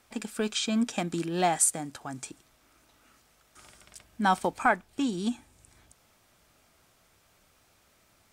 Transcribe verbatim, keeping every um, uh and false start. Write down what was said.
friction can be less than twenty. Now for part B,